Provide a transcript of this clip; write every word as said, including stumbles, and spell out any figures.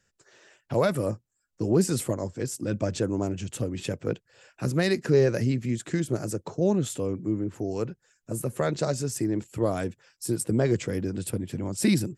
However, the Wizards front office, led by General Manager Tommy Shepard, has made it clear that he views Kuzma as a cornerstone moving forward, as the franchise has seen him thrive since the mega trade in the twenty twenty-one season.